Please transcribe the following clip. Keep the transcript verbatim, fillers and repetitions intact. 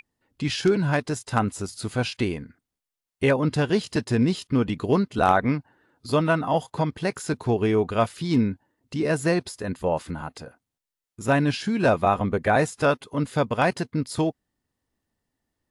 die Schönheit des Tanzes zu verstehen. Er unterrichtete nicht nur die Grundlagen, sondern auch komplexe Choreografien, die er selbst entworfen hatte. Seine Schüler waren begeistert und verbreiteten Zob